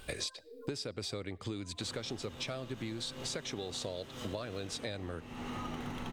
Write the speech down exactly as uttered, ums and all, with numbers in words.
This episode includes discussions of child abuse, sexual assault, violence, and murder.